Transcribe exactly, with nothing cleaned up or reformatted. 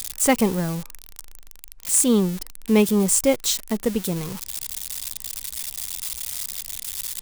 Second row. Seamed, making a stitch at the beginning.